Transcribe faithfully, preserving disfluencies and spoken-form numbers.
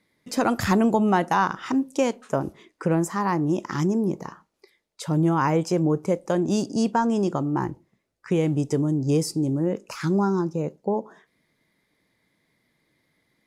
처럼 가는 곳마다 함께했던 그런 사람이 아닙니다. 전혀 알지 못했던 이 이방인이건만 그의 믿음은 예수님을 당황하게 했고